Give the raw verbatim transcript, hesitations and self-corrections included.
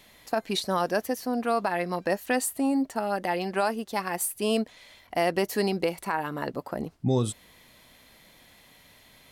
و پیشنهاداتتون رو برای ما بفرستین تا در این راهی که هستیم بتونیم بهتر عمل بکنیم. موضوع